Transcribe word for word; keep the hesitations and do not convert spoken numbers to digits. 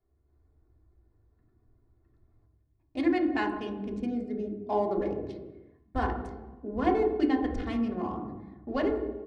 Intermittent fasting continues to be all the rage. But what if we got the timing wrong? What if